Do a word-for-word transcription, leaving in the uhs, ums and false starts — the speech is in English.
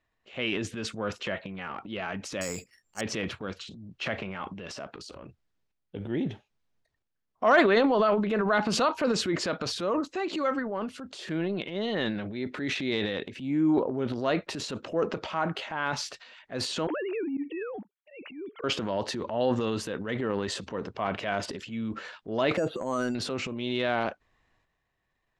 hey, is this worth checking out? Yeah, I'd say I'd say it's worth checking out this episode. Agreed. All right, Liam. Well, that will begin to wrap us up for this week's episode. Thank you, everyone, for tuning in. We appreciate it. If you would like to support the podcast, as so many of you do, thank you, first of all, to all of those that regularly support the podcast. If you like us on social media,